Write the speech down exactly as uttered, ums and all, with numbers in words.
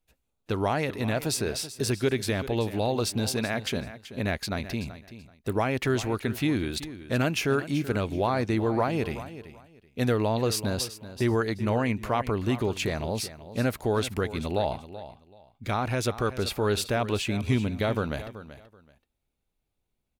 The riot in Ephesus is a good example of lawlessness in action in Acts nineteen. The rioters were confused and unsure even of why they were rioting. In their lawlessness, they were ignoring proper legal channels and, of course, breaking the law. God has a purpose for establishing human government.